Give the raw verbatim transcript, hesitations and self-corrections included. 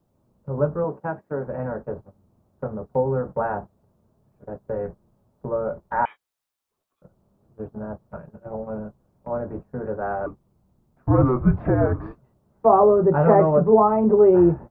The liberal capture of anarchism from the polar blast, should I say, blow, ass, there's an ass sign. I don't want to I want to be true to that. Follow the text. Follow the text blindly.